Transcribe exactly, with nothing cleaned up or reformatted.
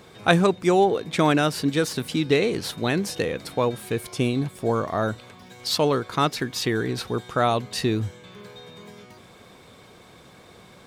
I hope you'll join us in just a few days, Wednesday at twelve fifteen, for our solar concert series. We're proud to